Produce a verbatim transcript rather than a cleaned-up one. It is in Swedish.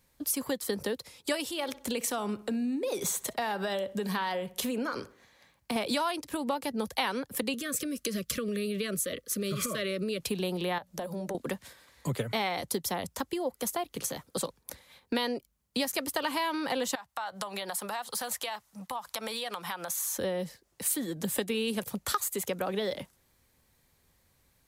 Det ser skitfint ut. Jag är helt liksom amazed över den här kvinnan. Eh, jag har inte provbakat något än, för det är ganska mycket så här krångliga ingredienser som jag gissar är mer tillgängliga där hon bor. Okay. Eh, typ så här tapioca-stärkelse och så. Men jag ska beställa hem eller köpa de grejerna som behövs och sen ska jag baka mig igenom hennes eh, feed, för det är helt fantastiska bra grejer.